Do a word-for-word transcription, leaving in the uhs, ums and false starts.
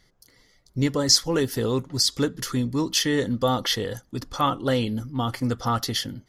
Nearby Swallowfield was split between Wiltshire and Berkshire, with Part Lane marking the partition.